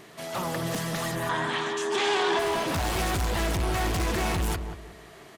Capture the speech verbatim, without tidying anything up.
Oh, na, na, na.